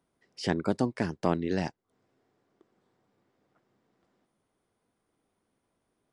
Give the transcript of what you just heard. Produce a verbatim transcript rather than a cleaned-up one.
ฉันก็ต้องการตอนนี้แหละ